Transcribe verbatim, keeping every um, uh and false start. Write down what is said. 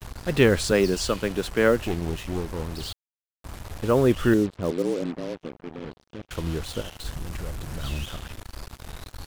I dare say it is something disparaging which you are going to say. It only proves how little indulgence we may expect from your sex, interrupted Valentine.